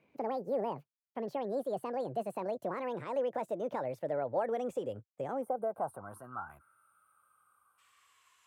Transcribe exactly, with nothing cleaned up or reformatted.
for the way you live. From ensuring easy assembly and disassembly to honoring highly requested new colors for their award-winning seating, they always have their customers in mind.